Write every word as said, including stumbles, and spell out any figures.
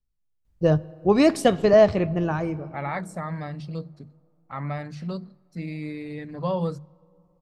ده وبيكسب في الاخر ابن اللعيبه. على عكس عم انشيلوتي. عم انشيلوتي مبوظ.